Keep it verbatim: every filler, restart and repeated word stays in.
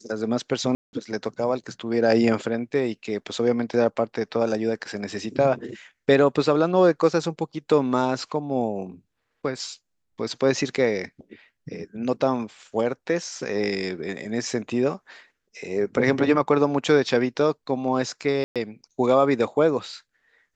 las demás personas pues le tocaba al que estuviera ahí enfrente y que pues obviamente era parte de toda la ayuda que se necesitaba. Pero pues hablando de cosas un poquito más como, pues, pues se puede decir que eh, no tan fuertes eh, en, en ese sentido. Eh, por ejemplo, yo me acuerdo mucho de chavito cómo es que jugaba videojuegos.